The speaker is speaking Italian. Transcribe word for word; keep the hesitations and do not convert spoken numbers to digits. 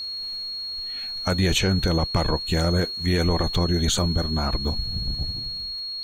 Adiacente alla parrocchiale vi è l'oratorio di San Bernardo.